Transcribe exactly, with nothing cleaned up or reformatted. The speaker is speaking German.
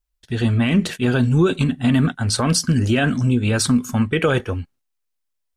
Das Experiment wäre nur in einem ansonsten leeren Universum von Bedeutung.